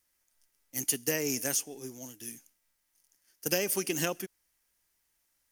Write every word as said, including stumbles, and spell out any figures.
And today, that's what we want to do. Today, if we can help you